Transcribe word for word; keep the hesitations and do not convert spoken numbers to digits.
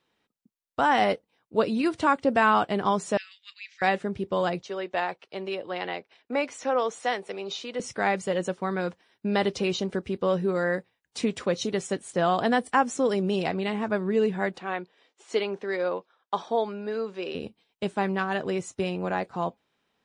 But what you've talked about, and also what we've read from people like Julie Beck in The Atlantic, makes total sense. I mean, she describes it as a form of meditation for people who are too twitchy to sit still. And that's absolutely me. I mean, I have a really hard time sitting through a whole movie if I'm not at least being what I call